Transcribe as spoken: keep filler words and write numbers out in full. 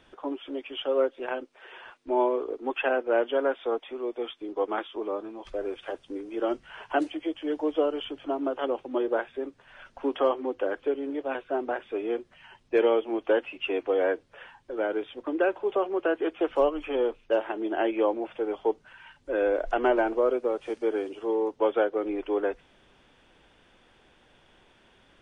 کمیسیون کشاورزی هم ما مکرر جلساتی رو داشتیم با مسئولان مختلف تصمیم گیران. همونطور که توی گزارشتون هم حالا خب ما یه بحث کوتاه مدت داریم، یه بحث هم بحثای دراز مدتی که باید بررسی بکنیم. در کوتاه مدت اتفاقی که در همین ایام افتاده، خب عملاً واردات برنج رو بازرگانی دولت